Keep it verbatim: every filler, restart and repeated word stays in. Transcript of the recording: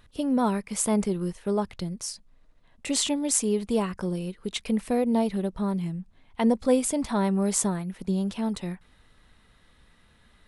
King Mark assented with reluctance. Tristram received the accolade which conferred knighthood upon him, and the place and time were assigned for the encounter.